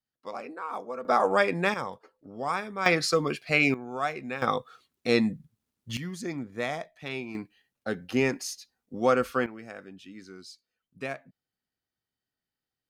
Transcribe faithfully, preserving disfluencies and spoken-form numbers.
But like, nah, what about right now? Why am I in so much pain right now? And using that pain against what a friend we have in Jesus, that